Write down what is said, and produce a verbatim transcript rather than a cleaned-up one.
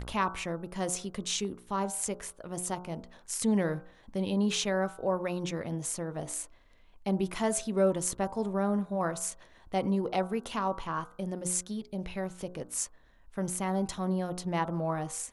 capture because he could shoot five-sixths of a second sooner than any sheriff or ranger in the service, and because he rode a speckled roan horse that knew every cow path in the mesquite and pear thickets from San Antonio to Matamoros.